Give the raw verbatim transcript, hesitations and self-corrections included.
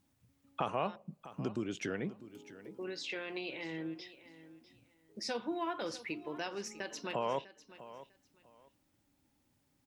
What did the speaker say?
Uh-huh. Uh-huh. The Buddhist journey. The Buddhist journey. Buddhist journey, and so who are those people? That was that's my. Oh. That's my